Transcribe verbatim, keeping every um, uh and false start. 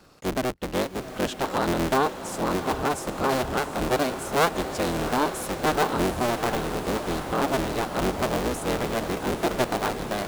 ಇದರೊಟ್ಟಿಗೆ ಉತ್ಕೃಷ್ಟ ಆನಂದ, ಸ್ವಾಂತಃ ಸುಖಾಯಃ ಅಂದರೆ ಸ್ವ ಇಚ್ಛೆಯಿಂದ ಸುಖದ ಅನುಭವ ಪಡೆಯುವುದು ಈ ಭಾವನೆಯ ಅನುಭವವು ಸೇವೆಯಲ್ಲಿ ಅಂತರ್ಗತವಾಗಿದೆ.